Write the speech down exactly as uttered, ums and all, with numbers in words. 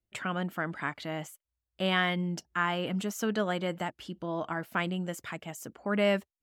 trauma-informed practice. And I am just so delighted that people are finding this podcast supportive.